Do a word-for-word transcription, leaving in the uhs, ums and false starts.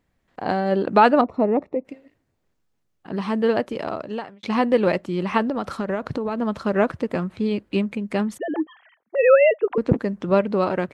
آه بعد ما اتخرجت كده. لحد دلوقتي اه لا، مش لحد دلوقتي، لحد ما اتخرجت. وبعد ما اتخرجت كان في يمكن كام سنة كتب كنت برضو اقرا